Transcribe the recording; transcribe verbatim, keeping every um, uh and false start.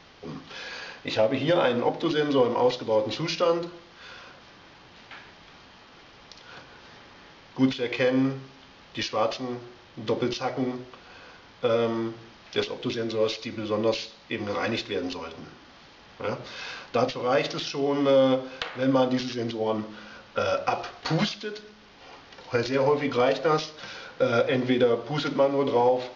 Ich habe hier einen Optosensor im ausgebauten Zustand. Gut zu erkennen, die schwarzen Doppelzacken ähm, des Optosensors, die besonders eben gereinigt werden sollten. Ja? Dazu reicht es schon, äh, wenn man diese Sensoren äh, abpustet. Sehr häufig reicht das. Äh, entweder pustet man nur drauf